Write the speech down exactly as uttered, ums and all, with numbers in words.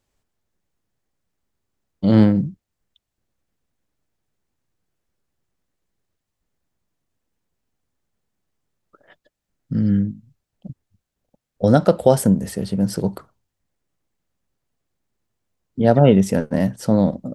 うん。うん。お腹壊すんですよ、自分すごく。やばいですよね。その、